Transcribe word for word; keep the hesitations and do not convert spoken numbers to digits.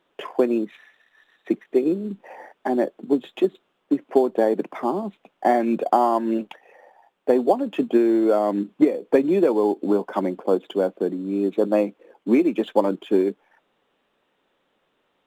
twenty sixteen, and it was just before David passed, and um, they wanted to do, um, yeah, they knew they were, we were coming close to our thirty years, and they really just wanted to